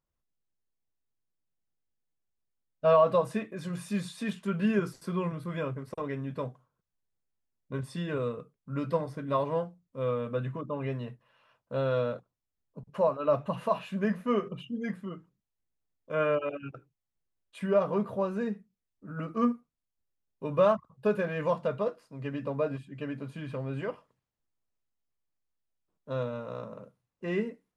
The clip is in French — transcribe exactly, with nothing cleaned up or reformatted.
Alors attends, si, si, si je te dis ce dont je me souviens, comme ça on gagne du temps. Même si euh, le temps c'est de l'argent, euh, bah du coup autant en gagner. Euh, oh là là, Parfar, je suis feu, je suis feu. Euh, Tu as recroisé le E au bar. Toi, t'es allé voir ta pote, donc qui habite en bas, du, qui habite au-dessus du sur-mesure. Euh, et